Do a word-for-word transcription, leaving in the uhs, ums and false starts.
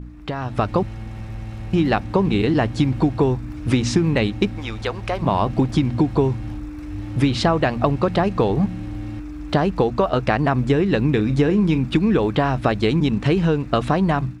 Tra và cốc. Hy Lạp có nghĩa là chim cu cô, vì xương này ít nhiều giống cái mỏ của chim cu cô. Vì sao đàn ông có trái cổ? Trái cổ có ở cả nam giới lẫn nữ giới nhưng chúng lộ ra và dễ nhìn thấy hơn ở phái nam.